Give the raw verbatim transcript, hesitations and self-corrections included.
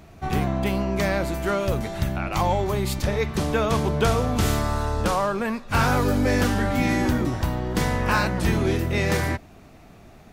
Addicting as a drug, I'd always take a double dose. Darling, I remember you, I do it every